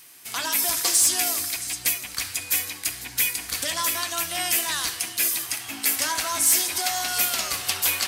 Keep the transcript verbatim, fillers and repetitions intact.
A la percusión de la mano negra, Carboncito.